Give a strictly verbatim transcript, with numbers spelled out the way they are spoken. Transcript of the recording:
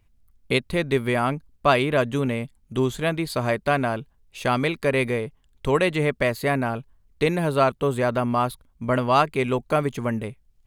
ਇੱਥੇ ਦਿੱਵਯਾਂਗ ਭਾਈ ਰਾਜੂ ਨੇ ਦੂਸਰਿਆਂ ਦੀ ਸਹਾਇਤਾ ਨਾਲ ਸ਼ਾਮਿਲ ਕਰੇ ਗਏ ਥੋੜ੍ਹੇ ਜਿਹੇ ਪੈਸਿਆਂ ਨਾਲ ਤਿੰਨ ਹਜ਼ਾਰ ਤੋਂ ਜ਼ਿਆਦਾ ਮਾਸਕ ਬਣਵਾ ਕੇ ਲੋਕਾਂ ਵਿੱਚ ਵੰਡੇ।